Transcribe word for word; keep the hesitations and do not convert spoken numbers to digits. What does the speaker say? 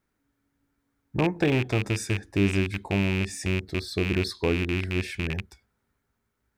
Não tenho tanta certeza de como me sinto sobre os códigos de vestimenta.